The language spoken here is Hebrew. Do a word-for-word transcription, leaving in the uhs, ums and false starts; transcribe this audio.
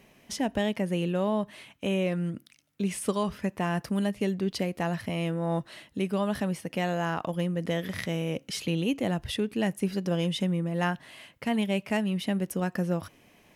שהפרק הזה היא לא אה, לשרוף את התמונת ילדות שהייתה לכם, או לגרום לכם להסתכל על ההורים בדרך אה, שלילית, אלא פשוט להציף את הדברים שממילא כנראה קיימים שם בצורה כזו.